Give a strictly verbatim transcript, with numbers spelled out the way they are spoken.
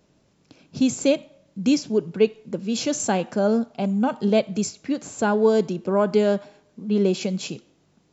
he said this would break the vicious cycle and not let disputes sour the broader relationship